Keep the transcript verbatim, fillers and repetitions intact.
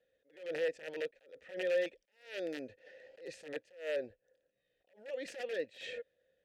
We're going here to have a look at the Premier League, and it's the return of Robbie Savage.